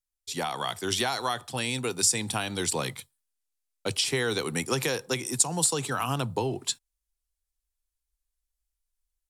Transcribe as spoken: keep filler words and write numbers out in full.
yacht rock. There's yacht rock plane, but at the same time, there's like a chair that would make like a like it's almost like you're on a boat.